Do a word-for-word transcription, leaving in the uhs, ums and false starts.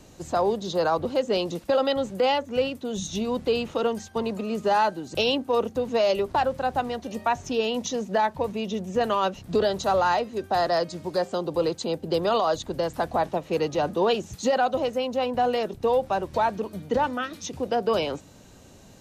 Saúde Geraldo Rezende, pelo menos dez leitos de U T I foram disponibilizados em Porto Velho para o tratamento de pacientes da covid dezenove. Durante a live para a divulgação do boletim epidemiológico desta quarta-feira, dia dois, Geraldo Rezende ainda alertou para o quadro dramático da doença.